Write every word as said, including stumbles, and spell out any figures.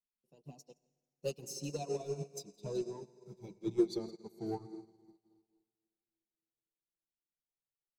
fantastic. They can see that way. It's in Kelly Rope. I've had videos on it before.